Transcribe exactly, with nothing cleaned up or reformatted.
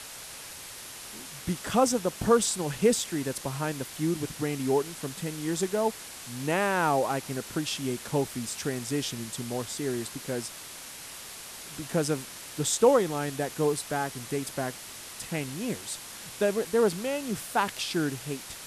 because of the personal history that's behind the feud with Randy Orton from ten years ago, now I can appreciate Kofi's transition into more serious because, because of the storyline that goes back and dates back ten years. There, there was manufactured hate